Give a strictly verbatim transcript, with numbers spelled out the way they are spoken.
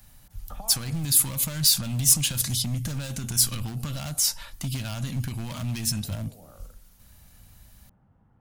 Zeugen des Vorfalls waren wissenschaftliche Mitarbeiter des Europarats, die gerade im Büro anwesend waren.